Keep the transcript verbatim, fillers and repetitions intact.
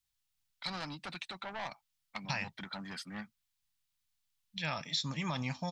カナダに行った時とかは、あの、はい、乗ってる感じですね。じゃあ、その今日本